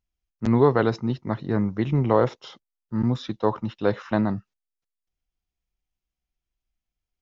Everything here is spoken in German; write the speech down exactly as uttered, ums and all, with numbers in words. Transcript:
Nur weil es nicht nach ihrem Willen läuft, muss sie doch nicht gleich flennen.